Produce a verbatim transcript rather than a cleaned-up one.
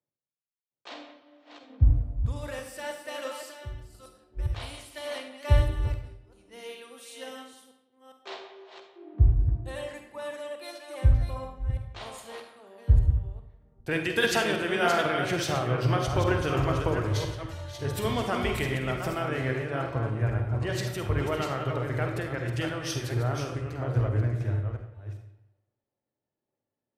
treinta y tres años de vida religiosa, los más pobres de los más pobres. Estuve en Mozambique, en la zona de guerrilla colombiana. Allí asistió por igual a narcotraficantes, guerrilleros y ciudadanos víctimas de la violencia.